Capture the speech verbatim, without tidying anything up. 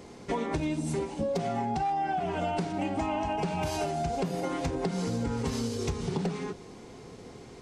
Muy triste era mi